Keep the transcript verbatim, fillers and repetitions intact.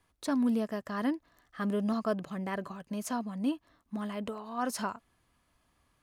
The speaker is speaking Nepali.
उच्च मूल्यका कारण हाम्रो नगद भण्डार घट्नेछ भन्ने मलाई डर छ।